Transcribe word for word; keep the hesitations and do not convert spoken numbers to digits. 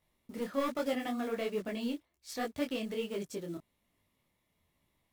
ഗൃഹോപകരണങ്ങളുടെ വിപണിയിൽ ശ്രദ്ധ കേന്ദ്രീകരിച്ചിരുന്നു.